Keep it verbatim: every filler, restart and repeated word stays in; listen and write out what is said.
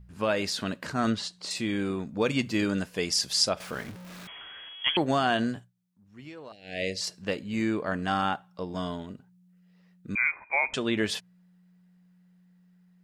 advice when it comes to what do you do in the face of suffering. Number one, realize that you are not alone. Most leaders